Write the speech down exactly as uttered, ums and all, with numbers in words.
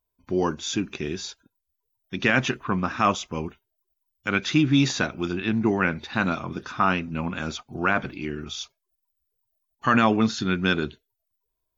board suitcase, a gadget from the houseboat, and a T V set with an indoor antenna of the kind known as rabbit ears. Parnell Winston admitted,